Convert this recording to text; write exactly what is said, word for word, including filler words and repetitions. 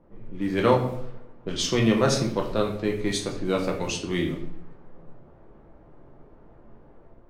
Lideró el sueño más importante que esta ciudad ha construido.